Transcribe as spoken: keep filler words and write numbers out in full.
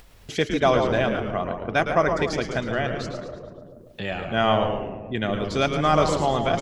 fifty dollars a day on that product, but that product takes like ten grand to start. Yeah. Now, you know, so that's not a small investment.